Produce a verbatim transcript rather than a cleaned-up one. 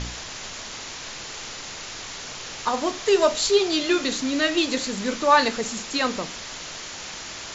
А вот ты вообще не любишь, ненавидишь из виртуальных ассистентов.